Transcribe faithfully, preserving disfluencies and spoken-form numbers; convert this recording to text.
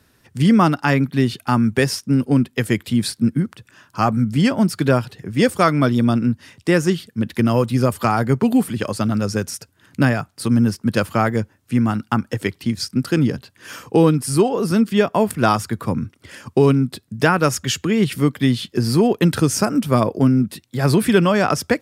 Wie man eigentlich am besten und effektivsten übt, haben wir uns gedacht, wir fragen mal jemanden, der sich mit genau dieser Frage beruflich auseinandersetzt. Naja, zumindest mit der Frage, wie man am effektivsten trainiert. Und so sind wir auf Lars gekommen. Und da das Gespräch wirklich so interessant war und ja so viele neue Aspekte